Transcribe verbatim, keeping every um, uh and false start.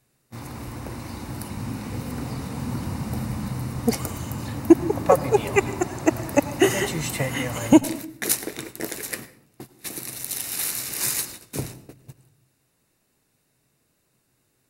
Puppy meal. Can't use check meal.